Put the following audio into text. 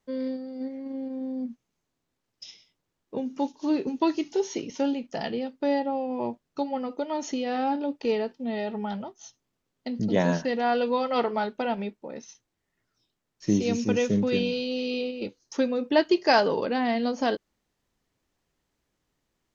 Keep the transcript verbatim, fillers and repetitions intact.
Mm, un poco, un poquito sí, solitaria, pero como no conocía lo que era tener hermanos, entonces Ya, era algo normal para mí, pues. sí, sí, sí, Siempre sí entiendo. fui, fui muy platicadora en los